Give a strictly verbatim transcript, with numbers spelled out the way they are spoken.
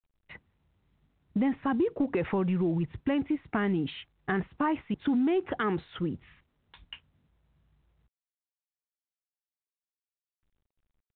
Dem sabi cook efo with plenty Spanish and spicy to make am sweet.